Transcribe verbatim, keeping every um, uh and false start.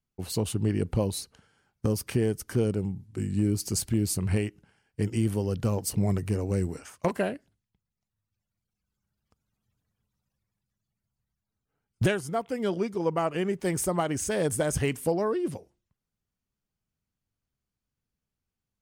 with social media posts those kids could and be used to spew some hate and evil adults want to get away with. Okay. There's nothing illegal about anything somebody says that's hateful or evil.